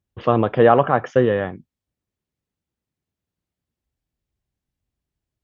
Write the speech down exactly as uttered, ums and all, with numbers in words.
فاهمك، هي علاقة عكسية يعني.